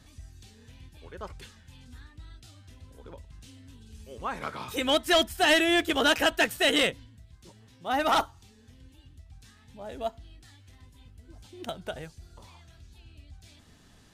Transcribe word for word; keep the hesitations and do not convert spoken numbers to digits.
俺だって。俺はお前らが気持ちを伝える勇気もなかったくせに、前は前はなんだよ。